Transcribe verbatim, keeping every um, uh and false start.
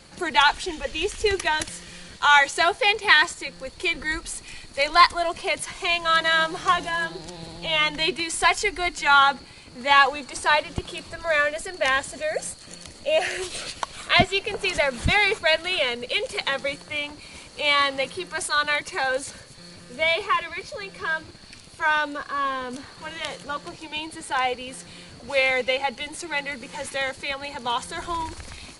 for adoption, but these two goats are so fantastic with kid groups. They let little kids hang on them, hug them, and they do such a good job that we've decided to keep them around as ambassadors. And as you can see, they're very friendly and into everything, and they keep us on our toes. They had originally come from um, one of the local humane societies where they had been surrendered because their family had lost their home,